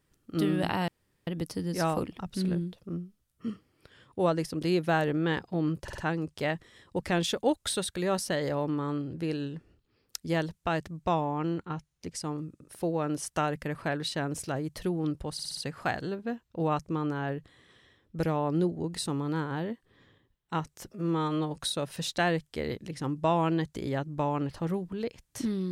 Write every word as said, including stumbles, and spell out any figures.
Mm. Du är betydelsefull. Ja, absolut. Mm. Mm. Och liksom det är värme, omtanke. Och kanske också skulle jag säga om man vill hjälpa ett barn att liksom få en starkare självkänsla i tron på sig själv. Och att man är bra nog som man är. Att man också förstärker liksom barnet i att barnet har roligt. Mm.